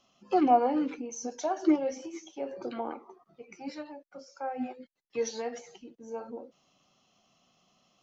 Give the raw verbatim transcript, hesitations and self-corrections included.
І маленький сучасний російський автомат, який же випускає Іжевський завод.